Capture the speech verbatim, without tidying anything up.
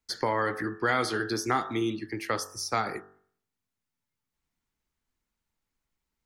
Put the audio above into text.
bar of your browser does not mean you can trust the site.